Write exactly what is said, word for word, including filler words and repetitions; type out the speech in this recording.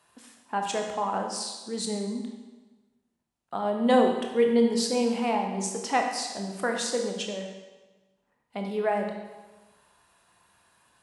After a pause, resumed. A note written in the same hand as the text and the first signature. And he read,